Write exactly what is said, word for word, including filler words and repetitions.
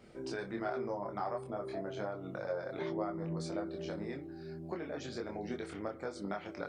بما أنه نعرفنا في مجال الحوامل وسلامة الجنين كل الأجهزة اللي موجودة في المركز من ناحية